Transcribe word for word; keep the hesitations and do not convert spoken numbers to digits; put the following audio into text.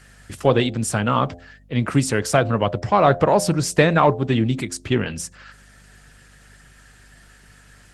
before they even sign up and increase their excitement about the product, but also to stand out with a unique experience.